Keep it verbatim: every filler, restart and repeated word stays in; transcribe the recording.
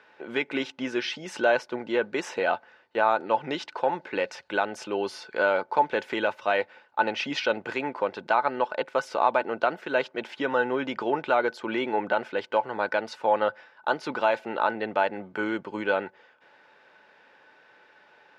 wirklich diese Schießleistung, die er bisher ja noch nicht komplett glanzlos, äh, komplett fehlerfrei an den Schießstand bringen konnte, daran noch etwas zu arbeiten und dann vielleicht mit vier mal null die Grundlage zu legen, um dann vielleicht doch nochmal ganz vorne anzugreifen an den beiden Bö-Brüdern.